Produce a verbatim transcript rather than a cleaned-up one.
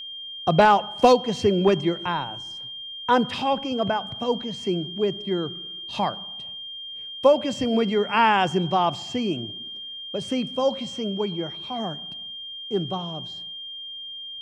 about focusing with your eyes. I'm talking about focusing with your heart. Focusing with your eyes involves seeing. But see, focusing with your heart involves